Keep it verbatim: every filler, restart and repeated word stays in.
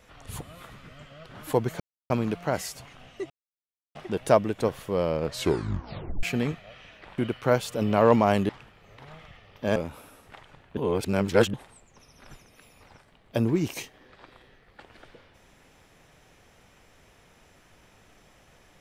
for, for becoming depressed. The tablet of uh, functioning to depressed and narrow-minded. Uh, and weak.